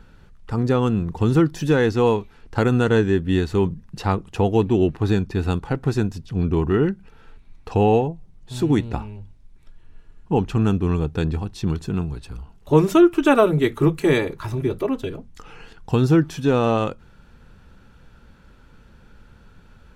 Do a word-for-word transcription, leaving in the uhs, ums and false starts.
당장은 건설 투자에서 다른 나라에 대비해서 자, 적어도 오 퍼센트에서 한 팔 퍼센트 정도를 더 쓰고 있다. 음. 엄청난 돈을 갖다 이제 헛짐을 쓰는 거죠. 건설 투자라는 게 그렇게 가성비가 떨어져요? 건설 투자